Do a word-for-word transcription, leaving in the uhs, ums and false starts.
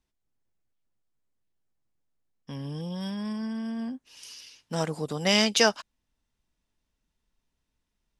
うーん。なるほどね。じゃあ